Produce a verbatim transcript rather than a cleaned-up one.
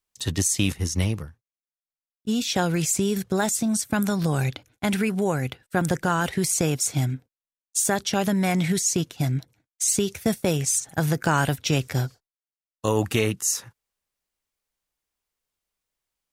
to deceive his neighbor. He shall receive blessings from the Lord and reward from the God who saves him. Such are the men who seek him, seek the face of the God of Jacob. O gates,